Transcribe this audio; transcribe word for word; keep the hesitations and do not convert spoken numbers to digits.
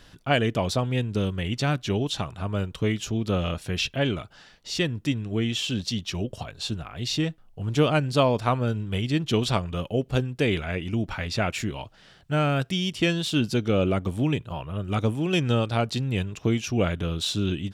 艾雷岛上面的每一家酒厂，他们推出的 Fischella 限定威士忌酒款是哪一些？我们就按照他们每一间酒厂的 Open Day 来一路排下去哦。那第一天是这个 Lagavulin 哦，那 Lagavulin 呢，它今年推出来的是一